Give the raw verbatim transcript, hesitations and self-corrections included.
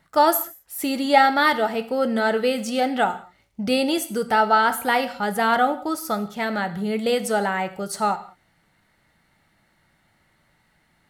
कस सिरियामा रहेको नर्वेजियन र डेनिस दूतावासलाई हजारौँको सङ्ख्यामा भिडले जलाएको छ।